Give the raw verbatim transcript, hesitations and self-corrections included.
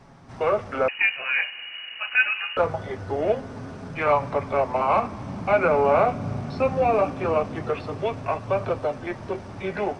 Kita menghitung. Yang pertama adalah semua laki-laki tersebut akan tetap hidup.